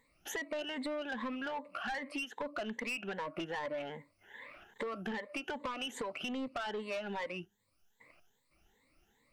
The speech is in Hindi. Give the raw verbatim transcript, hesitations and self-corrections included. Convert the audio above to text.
सबसे पहले जो हम लोग हर चीज को कंक्रीट बनाते जा रहे हैं, तो धरती तो पानी सोख ही नहीं पा रही है हमारी।